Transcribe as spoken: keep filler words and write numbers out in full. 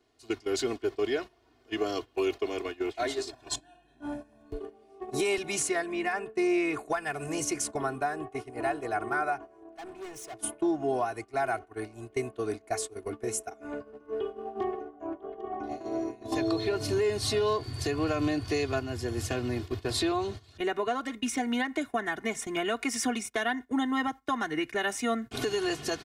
su declaración ampliatoria, iba a poder tomar mayores riesgos. Y el vicealmirante Juan Arnés, excomandante general de la Armada, también se abstuvo a declarar por el intento del caso de golpe de Estado. Eh, se acogió al silencio, seguramente van a realizar una imputación. El abogado del vicealmirante Juan Arnés señaló que se solicitarán una nueva toma de declaración. Ustedes